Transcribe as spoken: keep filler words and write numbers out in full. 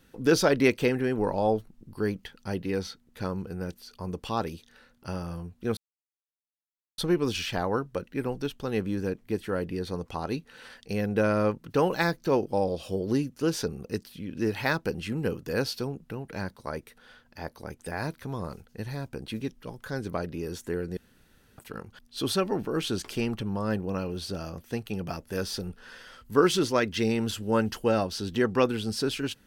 This idea came to me where all great ideas come, and that's on the potty. Um, you know, some people there's a shower, but, you know, there's plenty of you that get your ideas on the potty. And uh, don't act all, all holy. Listen, it, you, it happens. You know this. Don't don't act like act like that. Come on. It happens. You get all kinds of ideas there in the bathroom. So several verses came to mind when I was uh, thinking about this. And verses like James one twelve says, "Dear brothers and sisters,